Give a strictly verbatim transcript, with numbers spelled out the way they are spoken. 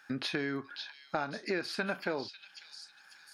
to an eosinophil